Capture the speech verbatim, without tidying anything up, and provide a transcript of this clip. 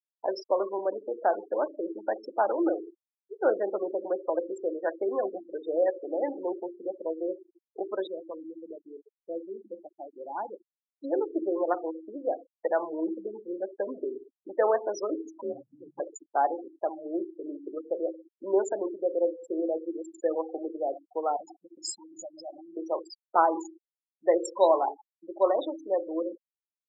as escolas vão manifestar o seu aceito em participar ou não. Então, eventualmente, alguma escola que esse ano já tem algum projeto, né, não consiga trazer o projeto ao nível da dentro dessa carga horária, se ano que vem ela consiga, será muito bem-vinda também. Então, essas oito escolas que participarem, a gente está muito feliz, eu gostaria imensamente de agradecer à direção, à comunidade escolar, aos professores, aos alunos, aos pais da escola, do Colégio Auxiliadora,